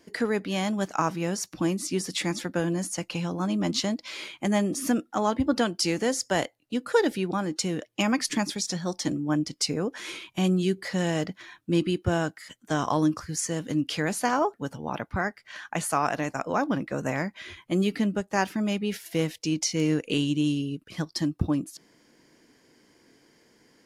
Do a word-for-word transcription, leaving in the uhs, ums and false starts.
Caribbean with Avios points, use the transfer bonus that Kehaulani mentioned. And then some, a lot of people don't do this, but you could if you wanted to. Amex transfers to Hilton one to two, and you could maybe book the all-inclusive in Curacao with a water park. I saw it. I thought, oh, I want to go there. And you can book that for maybe fifty to eighty Hilton points.